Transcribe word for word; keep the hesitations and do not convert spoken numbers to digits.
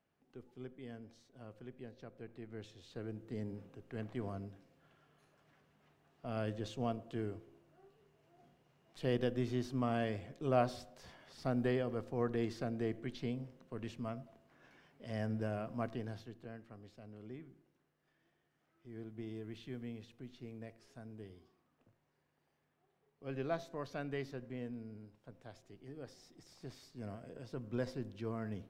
to Philippians, uh, Philippians chapter two, verses seventeen to twenty-one. I just want to say that this is my last Sunday of a four-day Sunday preaching for this month. And uh, Martin has returned from his annual leave. He will be resuming his preaching next Sunday. Well, the last four Sundays have been fantastic. It was, it's just, you know, it was a blessed journey.